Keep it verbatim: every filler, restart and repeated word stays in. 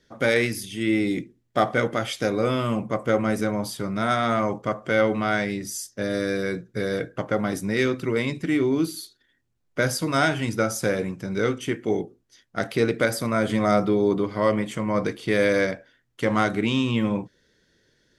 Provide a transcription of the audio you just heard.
papéis de papel pastelão, papel mais emocional, papel mais, é, é, papel mais neutro entre os personagens da série, entendeu? Tipo, aquele personagem lá do, do How I Met Your Mother que é, que é magrinho,